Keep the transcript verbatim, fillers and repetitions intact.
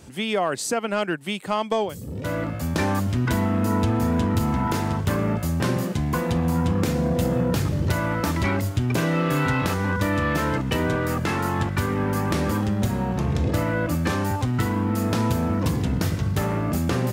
V R seven hundred V combo.